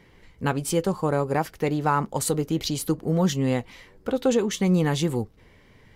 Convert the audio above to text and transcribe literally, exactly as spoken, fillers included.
Navíc je to choreograf, který vám osobitý přístup umožňuje, protože už není naživu.